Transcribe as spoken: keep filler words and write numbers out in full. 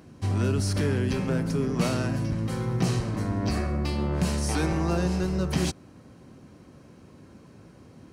That'll scare you back to life. Send lightning up your